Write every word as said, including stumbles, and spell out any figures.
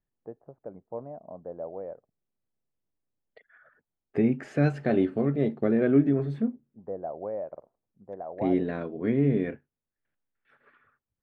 ¿Texas, California o Delaware? Texas, California. ¿Y cuál era el último socio? Delaware. Delaware. Delaware.